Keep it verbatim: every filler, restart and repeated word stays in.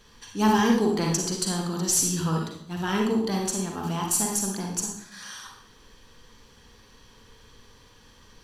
Jeg var en god danser, det tør jeg godt at sige højt. Jeg var en god danser, jeg var værdsat som danser.